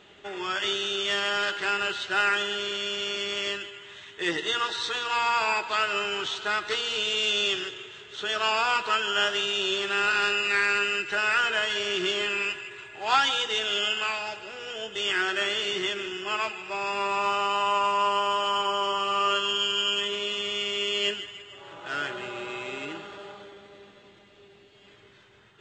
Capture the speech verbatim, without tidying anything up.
وإياك نستعين اهدنا الصراط المستقيم صراط الذين أنعمت عليهم غير المغضوب عليهم ولا الضالين آمين.